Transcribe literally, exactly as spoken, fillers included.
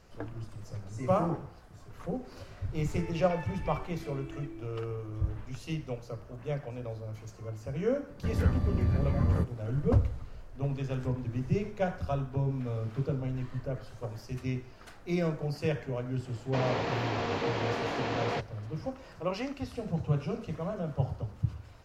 C'est faux. C'est faux. Et c'est déjà en plus marqué sur le truc de, du site, donc ça prouve bien qu'on est dans un festival sérieux, qui est surtout connu pour la culture de Naheulbeuk, donc des albums de B D, quatre albums euh, totalement inécoutables sous forme C D, et un concert qui aura lieu ce soir, et, et, et, et, et, et, et, et, et, et, et, et, et, et, et, alors j'ai une question pour toi, John, qui est quand même importante.